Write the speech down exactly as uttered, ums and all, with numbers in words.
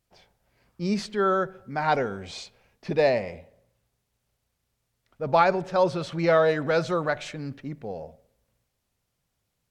Easter matters today. The Bible tells us we are a resurrection people.